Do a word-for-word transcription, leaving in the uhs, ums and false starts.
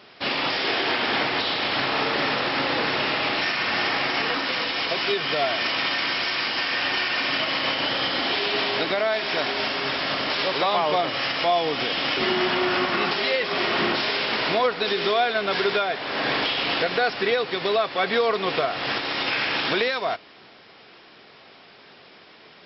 Подтверждаем. Загорается лампа паузы. И здесь можно визуально наблюдать, когда стрелка была повернута влево,